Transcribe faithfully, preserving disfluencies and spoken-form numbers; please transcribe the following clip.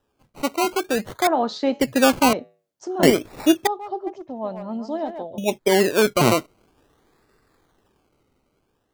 そこをちょっと一から教えてください。つまり、はい、ギター歌舞伎とは何ぞやと思っておるか。